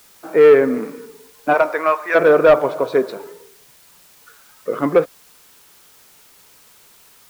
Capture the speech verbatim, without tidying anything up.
eh, una gran tecnología alrededor de la post cosecha. Por ejemplo,